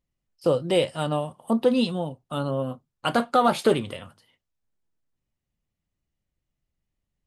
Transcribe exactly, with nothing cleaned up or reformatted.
そう。で、あの、本当にもう、あの、アタッカーは一人みたいな感じ。